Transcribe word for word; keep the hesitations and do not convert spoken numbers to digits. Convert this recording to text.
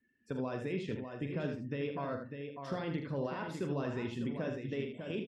civilization because they are trying to collapse civilization because they hate